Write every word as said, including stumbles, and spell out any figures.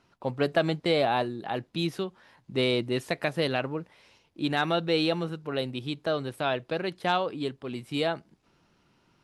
completamente al, al piso de, de esta casa del árbol. Y nada más veíamos por la indijita donde estaba el perro echado y el policía